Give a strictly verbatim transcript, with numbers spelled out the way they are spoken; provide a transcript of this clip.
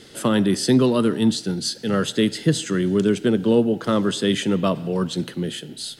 find a single other instance in our state's history where there's been a global conversation about boards and commissions.